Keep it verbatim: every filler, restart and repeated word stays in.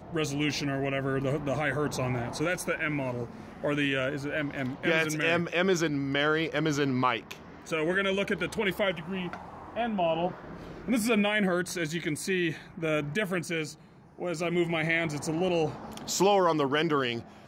resolution or whatever, the, the high hertz on that. So that's the M model, or the uh, is it M M? M yeah, it's M. M is in Mary. M is in Mike. So we're gonna look at the twenty-five degree N model, and this is a nine hertz. As you can see, the difference is, well, as I move my hands, it's a little slower on the rendering.